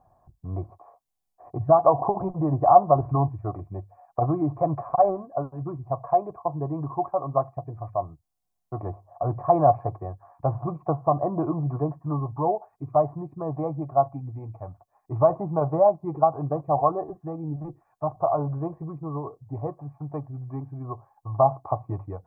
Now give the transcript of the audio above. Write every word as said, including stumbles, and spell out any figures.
nicht. Ich sage auch, guck ihn dir nicht an, weil es lohnt sich wirklich nicht. Weil wirklich, ich kenne keinen, also wirklich, ich habe keinen getroffen, der den geguckt hat und sagt, ich habe den verstanden. Wirklich. Also keiner checkt den. Das ist wirklich, das ist am Ende irgendwie, du denkst dir nur so, Bro, ich weiß nicht mehr, wer hier gerade gegen wen kämpft. Ich weiß nicht mehr, wer hier gerade in welcher Rolle ist, wer gegen wen, was, also du denkst dir wirklich nur so, die Hälfte des Films denkst du, du denkst dir so, was passiert hier?